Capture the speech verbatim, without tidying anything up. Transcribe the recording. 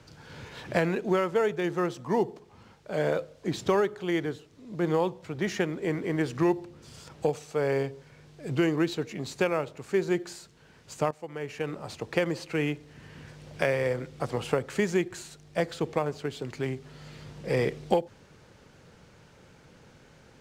And we're a very diverse group. Uh, historically, there's been an old tradition in, in this group of uh, doing research in stellar astrophysics, star formation, astrochemistry, uh, atmospheric physics, exoplanets recently, uh, op